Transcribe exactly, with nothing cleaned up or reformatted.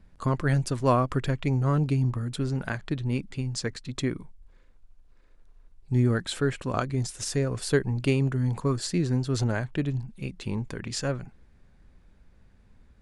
Comprehensive law protecting non-game birds was enacted in eighteen sixty-two. New York's first law against the sale of certain game during closed seasons was enacted in eighteen thirty-seven.